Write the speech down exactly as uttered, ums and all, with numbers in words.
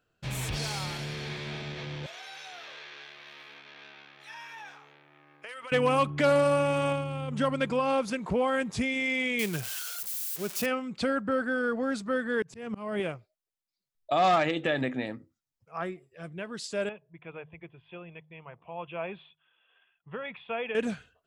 Hey, welcome. Dropping the gloves in quarantine with Tim Turdberger. Wurzburger. Tim, how are you? Oh, I hate that nickname. I have never said it because I think it's a silly nickname. I apologize. Very excited